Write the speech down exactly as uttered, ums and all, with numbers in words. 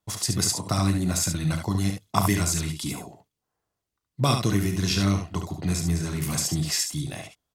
Ovci bez otálení nasedli na koně a vyrazili k jihu. Bátory vydržel, dokud nezmizeli v lesních stínech.